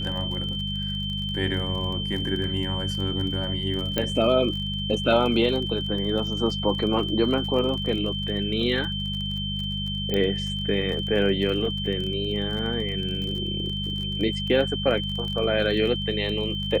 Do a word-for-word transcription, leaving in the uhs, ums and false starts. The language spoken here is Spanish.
me acuerdo. Pero qué entretenido eso con los amigos. Estaban, estaban bien entretenidos esos Pokémon. Yo me acuerdo que lo tenía, este, pero yo lo tenía en, ni siquiera sé para qué consola era. Yo lo tenía en un,